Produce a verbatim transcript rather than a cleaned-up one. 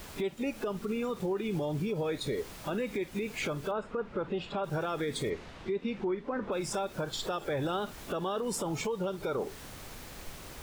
કેટલીક કંપનીઓ થોડી મોંઘી હોય છે અને કેટલીક શંકાસ્પદ પ્રતિષ્ઠા ધરાવે છે, તેથી કોઈ પણ પૈસા ખર્ચતા પહેલા તમારું સંશોધન કરો.